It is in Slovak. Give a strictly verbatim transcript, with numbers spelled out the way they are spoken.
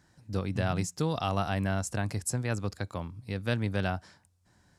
do Idealistu, ale aj na stránke chcem viac bodka com. Je veľmi veľa